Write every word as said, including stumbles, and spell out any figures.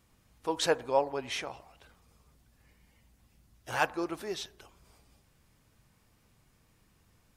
Folks had to go all the way to Charlotte. And I'd go to visit them.